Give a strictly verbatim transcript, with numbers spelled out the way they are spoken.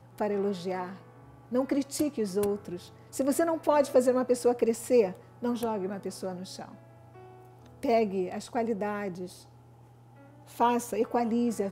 para elogiar. Não critique os outros. Se você não pode fazer uma pessoa crescer, não jogue uma pessoa no chão. Pegue as qualidades, faça, equalize a